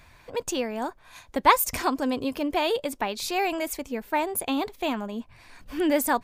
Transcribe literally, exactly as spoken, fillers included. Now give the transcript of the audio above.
material, the best compliment you can pay is by sharing this with your friends and family. This helps